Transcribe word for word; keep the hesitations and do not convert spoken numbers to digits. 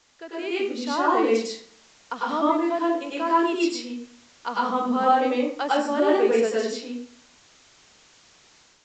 कतेक विशाल अछि, आ हम एखन एकाकी छी, आ हम घर में असगरे बैसल छी।